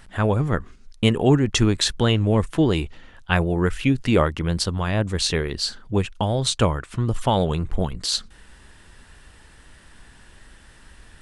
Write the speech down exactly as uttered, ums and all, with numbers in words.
However, in order to explain more fully, I will refute the arguments of my adversaries, which all start from the following points.